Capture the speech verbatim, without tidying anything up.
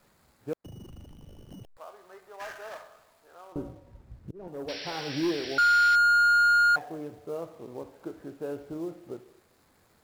Probably maybe like us, you know. We don't know what time of year it will exactly and stuff, and what Scripture says to us, but